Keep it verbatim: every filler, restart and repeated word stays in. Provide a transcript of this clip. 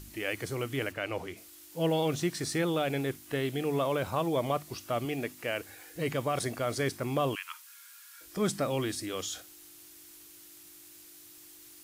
Tie eikä se ole vieläkään ohi. Olo on siksi sellainen, ettei minulla ole halua matkustaa minnekään, eikä varsinkaan seistä mallina. Toista olisi, jos...